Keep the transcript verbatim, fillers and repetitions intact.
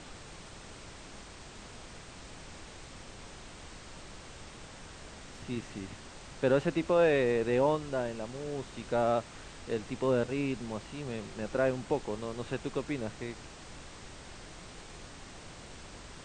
Sí, sí. Pero ese tipo de, de onda en la música, el tipo de ritmo, así, me, me atrae un poco. No, no sé, ¿tú qué opinas? ¿Qué,